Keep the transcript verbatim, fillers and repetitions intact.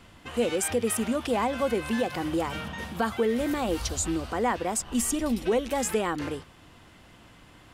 Mujeres que decidió que algo debía cambiar. Bajo el lema Hechos, no palabras, hicieron huelgas de hambre.